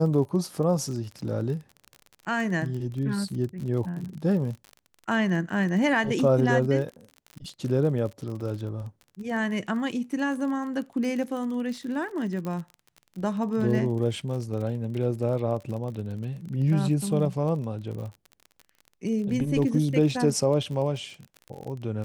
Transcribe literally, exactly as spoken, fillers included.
dokuz Fransız ihtilali. Aynen. yedi yüz yetmiş yok değil mi? Aynen aynen. Herhalde o tarihlerde ihtilalde işçilere mi yaptırıldı acaba? yani ama ihtilal zamanında kuleyle falan uğraşırlar mı acaba? Daha Doğru böyle uğraşmazlar aynen. Biraz daha rahatlama dönemi. Bir yüz yıl sonra rahatlama. falan mı acaba? Ee, bin sekiz yüz bin dokuz yüz beşte seksen savaş mavaş o o dönem